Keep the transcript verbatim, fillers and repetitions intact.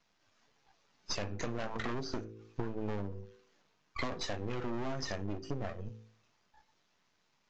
ฉันกำลังรู้สึกงุนงงเพราะฉันไม่รู้ว่าฉันอยู่ที่ไหน